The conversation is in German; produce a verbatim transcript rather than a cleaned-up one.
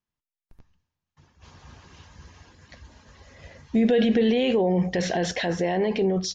Über die Belegung des als Kaserne genutzten